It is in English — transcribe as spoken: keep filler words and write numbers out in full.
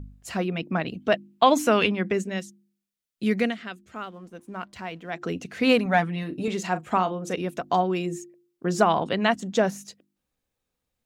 It's how you make money. But also in your business, you're going to have problems that's not tied directly to creating revenue. You just have problems that you have to always resolve. And that's just